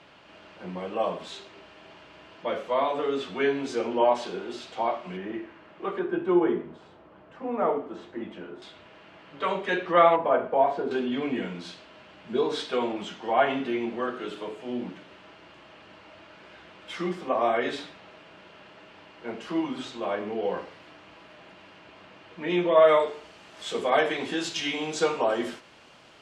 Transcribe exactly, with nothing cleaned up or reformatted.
and my loves. My father's wins and losses taught me, look at the doings, tune out the speeches. Don't get ground by bosses and unions, millstones grinding workers for food. Truth lies, and truths lie more. Meanwhile, surviving his genes and life,